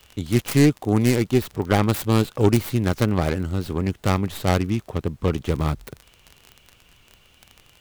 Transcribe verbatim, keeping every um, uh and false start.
یہِ چھِ کُنہِ أکِس پروگرامس منٛز اوڈیسی نژن والٮ۪ن ہٕنٛز وُنیُک تامٕچ ساروِی کھۄتہٕ بٔڑ جماعت۔